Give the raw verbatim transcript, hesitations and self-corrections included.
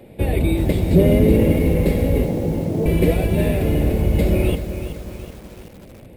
Baggage.